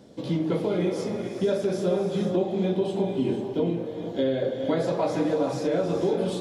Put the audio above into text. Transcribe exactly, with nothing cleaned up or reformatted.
Química forense e a seção de documentoscopia. Então, é, com essa parceria da CESA, todos